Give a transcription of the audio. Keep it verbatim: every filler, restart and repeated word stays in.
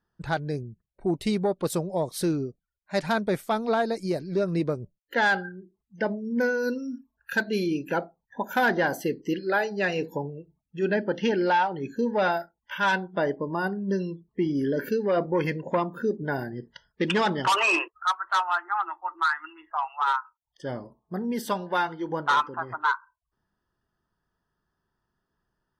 ท่านหนึ่งผู้ที่บ่ประสงค์ออกสื่อให้ท่านไปฟังรายละเอียดเรื่องนี้เบิ่งการดำเนินคดีกับพ่อค้ายาเสพติดรายใหญ่ของอยู่ในประเทศลาวนี่คือว่าผ่านไปประมาณหนึ่งปีแล้วคือว่าบ่เห็นความคืบหน้านี่เป็นย้อนหยังตอนนี้ข้าพเจ้าว่าย้อนกฎหมายมันมีสองวางเจ้ามันมีสองวางอยู่บนตัวนี้